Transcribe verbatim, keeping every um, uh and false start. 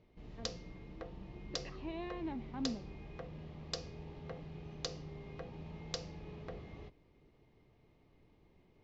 احيانا محمد